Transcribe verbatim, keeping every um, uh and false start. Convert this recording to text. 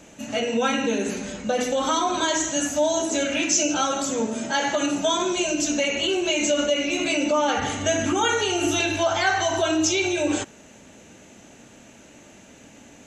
and wonders, but for how much the souls you're reaching out to are conforming to the image of the living God, the groanings will forever continue.